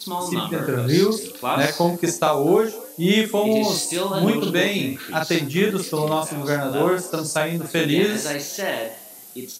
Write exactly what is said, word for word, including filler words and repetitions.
City Hills, né, como que está hoje, e fomos muito bem atendidos pelo nosso governador, estamos saindo felizes.